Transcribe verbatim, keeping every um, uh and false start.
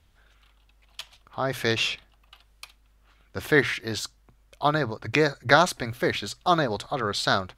Hi, fish. The fish is unable, the ga gasping fish is unable to utter a sound.